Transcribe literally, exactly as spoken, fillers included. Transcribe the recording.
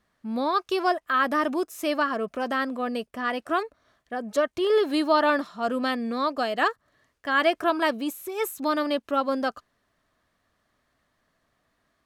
म केवल आधारभूत सेवाहरू प्रदान गर्ने कार्यक्रम र जटिल विवरणहरूमा नगएर कार्यक्रमलाई विशेष बनाउने प्रबन्धकहरूलाई जिम्मेवार ठान्छु।